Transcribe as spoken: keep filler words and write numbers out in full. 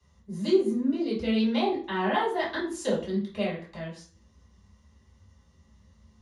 These military men are rather uncertain characters.